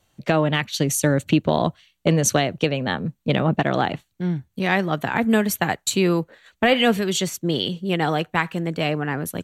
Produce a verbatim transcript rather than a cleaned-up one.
go and actually serve people in this way of giving them, you know, a better life. Mm. Yeah, I love that. I've noticed that too, but I didn't know if it was just me, you know, like back in the day when I was like